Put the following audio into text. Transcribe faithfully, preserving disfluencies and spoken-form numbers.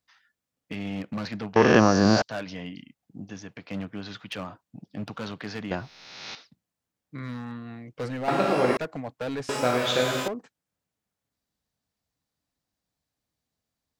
Eh, más que todo por temas de nostalgia y desde pequeño que los escuchaba. En tu caso, ¿qué sería? Mm, pues mi banda favorita como tal es Avenged Sevenfold.